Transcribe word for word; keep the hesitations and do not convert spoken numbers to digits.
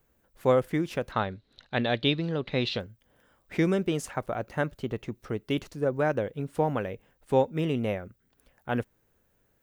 For a future time and a given location, human beings have attempted to predict the weather informally for millennia, and